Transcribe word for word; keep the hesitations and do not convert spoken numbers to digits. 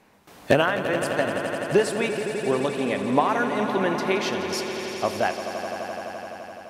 And I'm Vince Penman. This week, we're looking at modern implementations of that